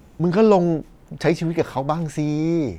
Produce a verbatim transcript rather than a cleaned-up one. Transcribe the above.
มึงก็ลงใช้ชีวิตกับเขาบ้างสิ